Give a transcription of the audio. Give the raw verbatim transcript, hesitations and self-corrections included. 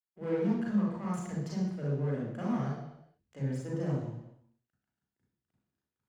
Where you come across contempt for the word of God, there's the devil.